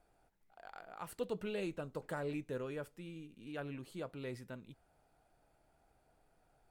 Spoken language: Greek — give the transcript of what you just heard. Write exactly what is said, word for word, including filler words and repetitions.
αυτό το play ήταν το καλύτερο ή αυτή η αλληλουχία plays ήταν